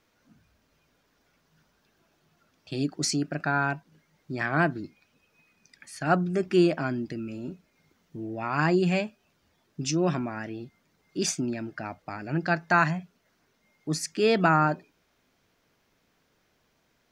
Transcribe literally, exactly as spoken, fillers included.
ठीक उसी प्रकार यहाँ भी शब्द के अंत में वाई है जो हमारे इस नियम का पालन करता है। उसके बाद